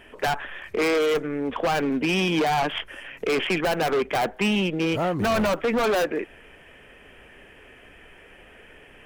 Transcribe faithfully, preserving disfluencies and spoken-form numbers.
Eh, Juan Díaz, eh, Silvana Beccatini. Ah, no, no, tengo la...